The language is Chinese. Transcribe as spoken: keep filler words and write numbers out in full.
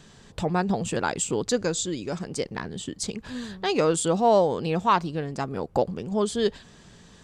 同班同学来说，这个是一个很简单的事情。那有的时候你的话题跟人家没有共鸣，或是